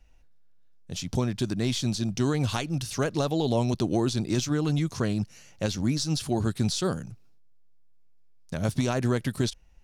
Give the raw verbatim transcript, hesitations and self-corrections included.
And she pointed to the nation's enduring heightened threat level along with the wars in Israel and Ukraine as reasons for her concern. Now, F B I Director Chris